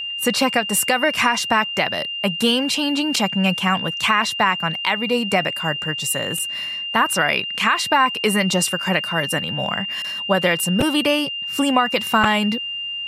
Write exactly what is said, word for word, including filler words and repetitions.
So check out Discover Cashback Debit, a game-changing checking account with cash back on everyday debit card purchases. That's right, cashback isn't just for credit cards anymore. Whether it's a movie date, flea market find,